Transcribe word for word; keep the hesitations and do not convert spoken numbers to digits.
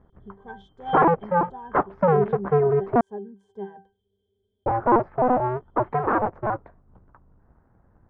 He crashed down and started screaming with that sudden stab.